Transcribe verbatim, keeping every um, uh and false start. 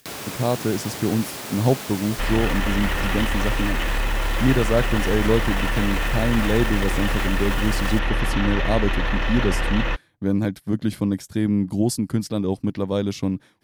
Karte ist es für uns ein Hauptberuf so und wir sind die ganzen Sachen. Jeder sagt uns, ey Leute, wir kennen kein Label, was einfach in der Größe so professionell arbeitet, wie ihr das tut. Wir werden halt wirklich von extrem großen Künstlern, auch mittlerweile schon